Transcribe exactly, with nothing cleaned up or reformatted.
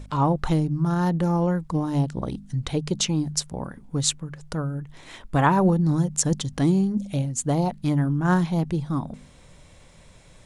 "I'll pay my dollar gladly and take a chance for it," whispered a third, "but I wouldn't let such a thing as that enter my happy home."